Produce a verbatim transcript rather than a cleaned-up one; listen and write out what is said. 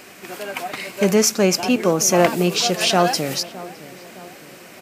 The displaced people set up makeshift shelters.